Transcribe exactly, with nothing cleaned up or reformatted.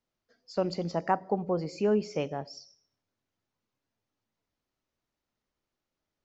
Són sense cap composició i cegues.